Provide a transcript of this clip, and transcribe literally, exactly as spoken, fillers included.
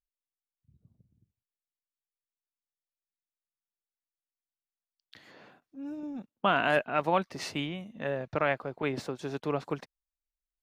Mhmm, ma a a volte sì, ehm, però ecco è questo, cioè se tu lo ascolti